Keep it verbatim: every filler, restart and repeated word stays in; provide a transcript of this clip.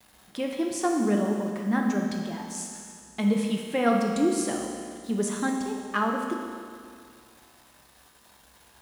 Give him some riddle or conundrum to guess, and if he failed to do so, he was hunted out of the